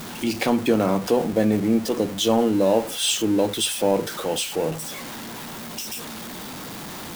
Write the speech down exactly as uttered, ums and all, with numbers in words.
Il campionato venne vinto da John Love sul Lotus Ford Cosworth.